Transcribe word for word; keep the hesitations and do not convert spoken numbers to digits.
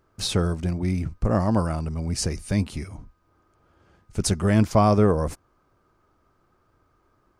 served, and we put our arm around them and we say thank you. If it's a grandfather or a